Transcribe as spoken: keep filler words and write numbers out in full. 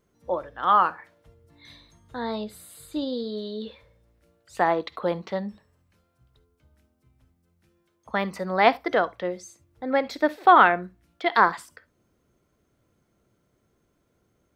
or an R. I see, sighed Quentin. Quentin left the doctor's and went to the farm to ask.